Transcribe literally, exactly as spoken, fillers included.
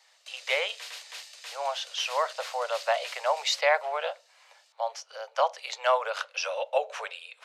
Idee? Jongens, zorg ervoor dat wij economisch sterk worden. Want uh, dat is nodig, zo ook voor die,